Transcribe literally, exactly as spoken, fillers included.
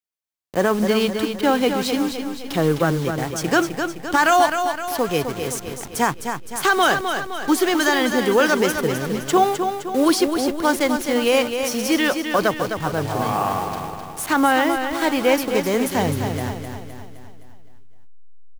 여러분들이 투표해주신 결과입니다. 지금 바로 소개해드리겠습니다. 자, 삼월 웃음이 묻어나는 편지 월간 베스트는 총 오십오 퍼센트의 지지를 얻었고 삼월 팔일에 소개된 사연입니다.